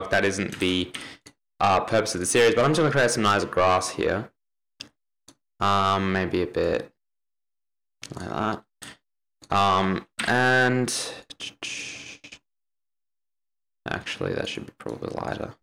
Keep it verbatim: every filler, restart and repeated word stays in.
That isn't the uh, purpose of the series, but I'm just going to create some nice grass here. Um, maybe a bit like that. Um, and actually that should be probably lighter.